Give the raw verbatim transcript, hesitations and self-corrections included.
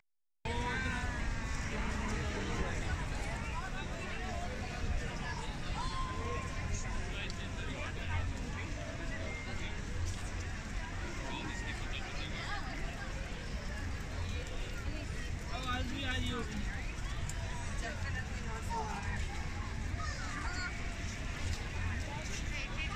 Definitely not so hard.